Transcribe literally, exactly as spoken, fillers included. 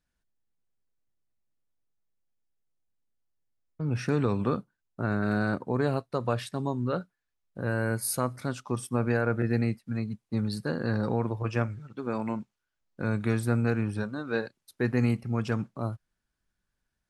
Ama şöyle oldu. Ee, Oraya hatta başlamamda e, satranç kursuna bir ara beden eğitimine gittiğimizde e, orada hocam gördü ve onun e, gözlemleri üzerine ve beden eğitim hocam